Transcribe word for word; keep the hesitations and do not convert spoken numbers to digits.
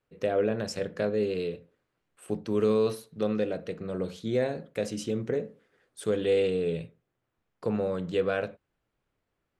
te hablan acerca de futuros donde la tecnología casi siempre suele como llevar